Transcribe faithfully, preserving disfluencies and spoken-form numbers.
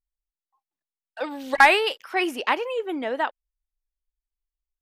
Right? Crazy. I didn't even know that